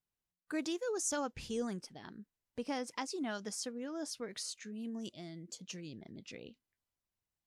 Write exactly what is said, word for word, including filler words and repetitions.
Gradiva was so appealing to them because, as you know, the Surrealists were extremely into dream imagery.